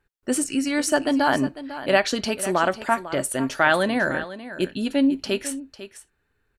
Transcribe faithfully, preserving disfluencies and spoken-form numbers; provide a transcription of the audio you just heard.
This is easier said than done. It actually takes a lot of practice and trial and error. It even takes